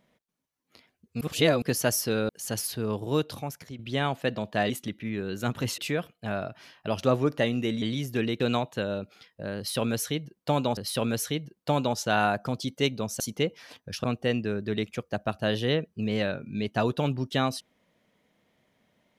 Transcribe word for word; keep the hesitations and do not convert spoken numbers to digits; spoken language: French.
que ça se ça se retranscrit bien, en fait, dans ta liste les plus, heu, impressionnures. Heu, alors je dois avouer que tu as une des listes de l'étonnante, heu heu, sur Must-Read, tant dans sur Must-Read, tant dans sa quantité que dans sa cité. Je crois une trentaine de de lectures que tu as partagées, mais heu, mais tu as autant de bouquins